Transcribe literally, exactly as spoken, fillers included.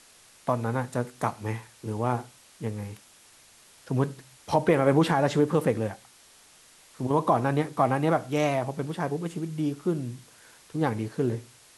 ตอนนั้นอะจะกลับไหมหรือว่ายังไงสมมติพอเปลี่ยนมาเป็นผู้ชายแล้วชีวิตเพอร์เฟกต์เลยอะสมมติว่าก่อนหน้านี้ก่อนหน้านี้แบบแย่พอเป็นผู้ชายปุ๊บชีวิตดีขึ้นทุกอย่างดีขึ้นเลย